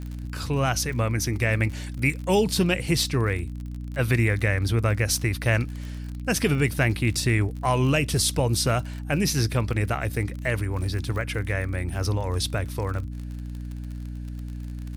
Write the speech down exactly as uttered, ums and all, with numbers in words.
Classic moments in gaming. The ultimate history of video games with our guest Steve Kent. Let's give a big thank you to our latest sponsor, and this is a company that I think everyone who's into retro gaming has a lot of respect for and a